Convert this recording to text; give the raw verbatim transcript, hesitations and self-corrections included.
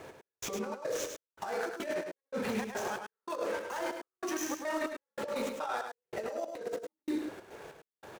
So notice, I could get one P half. Look, I just really twenty-five and all the